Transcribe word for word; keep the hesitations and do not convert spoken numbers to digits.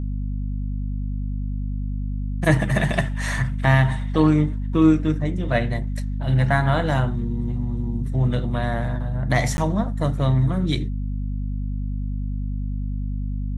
À, tôi tôi tôi thấy như vậy này. Ờ, người ta nói là ừm, phụ nữ mà đẻ xong á thường thường nó dị